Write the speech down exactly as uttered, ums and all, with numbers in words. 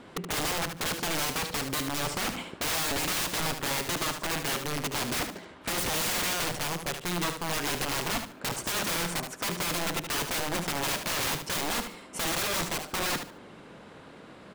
subscribe చేయడానికి